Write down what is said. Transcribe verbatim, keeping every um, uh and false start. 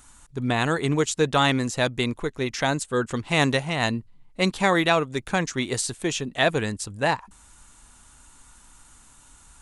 The manner in which the diamonds have been quickly transferred from hand to hand and carried out of the country is sufficient evidence of that.